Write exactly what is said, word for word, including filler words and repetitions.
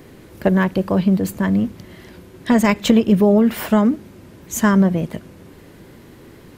Carnatic or Hindustani, has actually evolved from Samaveda.